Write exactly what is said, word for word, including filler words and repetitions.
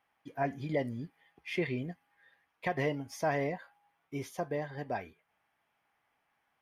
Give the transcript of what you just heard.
al-Hilani, Shirin, Kadhem Saher et Saber Rebaï.